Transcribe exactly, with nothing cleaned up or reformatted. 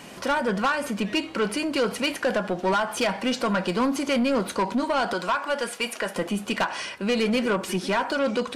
Страда дваесет и пет проценти од светската популација, при што македонците не отскокнуваат од ваквата светска статистика, вели невропсихијаторот доктор